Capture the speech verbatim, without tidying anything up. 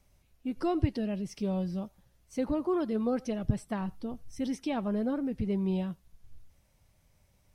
Il compito era rischioso: se qualcuno dei morti era pestato, si rischiava un'enorme epidemia.